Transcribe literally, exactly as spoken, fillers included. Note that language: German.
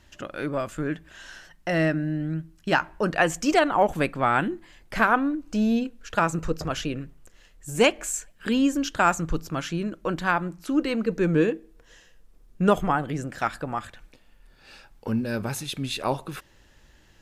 überfüllt. Ähm, ja, und als die dann auch weg waren, kamen die Straßenputzmaschinen. Sechs riesen Straßenputzmaschinen und haben zu dem Gebimmel nochmal einen riesen Krach gemacht. Und äh, was ich mich auch gefragt